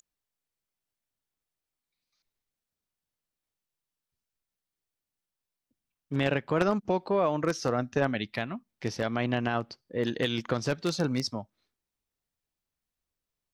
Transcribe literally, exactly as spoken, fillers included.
Me recuerda un poco a un restaurante americano que se llama In and Out. El, el concepto es el mismo.